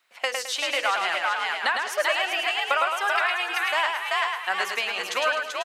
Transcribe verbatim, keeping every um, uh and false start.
has cheated on him. Not just with Andy, but also a guy named Seth. Now this being his Jordan.